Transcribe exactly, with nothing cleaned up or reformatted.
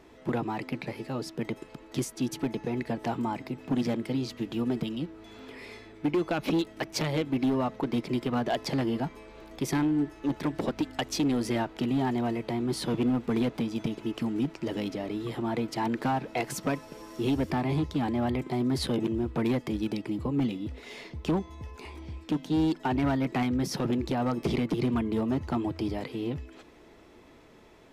पूरा मार्केट रहेगा, उस पर किस चीज़ पे डिपेंड करता है मार्केट, पूरी जानकारी इस वीडियो में देंगे। वीडियो काफ़ी अच्छा है, वीडियो आपको देखने के बाद अच्छा लगेगा। किसान मित्रों, बहुत ही अच्छी न्यूज़ है आपके लिए। आने वाले टाइम में सोयाबीन में बढ़िया तेज़ी देखने की उम्मीद लगाई जा रही है। हमारे जानकार एक्सपर्ट यही बता रहे हैं कि आने वाले टाइम में सोयाबीन में बढ़िया तेज़ी देखने को मिलेगी। क्यों? क्योंकि आने वाले टाइम में सोयाबीन की आवक धीरे धीरे मंडियों में कम होती जा रही है।